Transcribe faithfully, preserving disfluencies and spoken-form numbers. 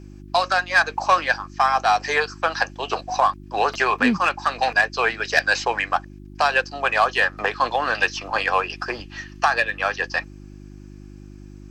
澳大利亚的矿也很发达，它也分很多种矿，我就煤矿的矿工来做一个简单说明吧。大家通过了解煤矿工人的情况以后，也可以大概的了解这